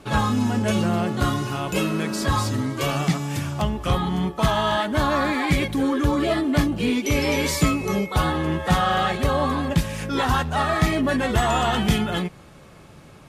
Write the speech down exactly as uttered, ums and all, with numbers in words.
Manalangin habang nagsisimba, ang kampana'y tuluyang nang gigising upang tayong lahat ay manalangin. Ang